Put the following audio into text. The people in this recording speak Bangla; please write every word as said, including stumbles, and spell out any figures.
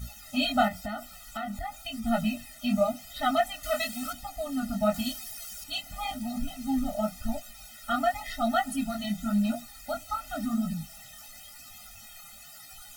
এই বার্তা আধ্যাত্মিকভাবে এবং সামাজিকভাবে গুরুত্বপূর্ণ তো বটেই, কিন্তু এর গভীর গূঢ় অর্থ আমাদের সমাজ জীবনের জন্য অত্যন্ত জরুরি।